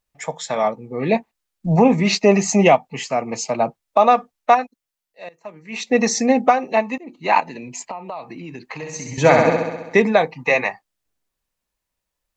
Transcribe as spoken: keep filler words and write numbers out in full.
çok severdim böyle. Bunu vişnelisini yapmışlar mesela. Bana ben e, tabii vişnelisini ben yani dedim ki ya dedim standardı iyidir, klasik güzeldir. Dediler ki dene.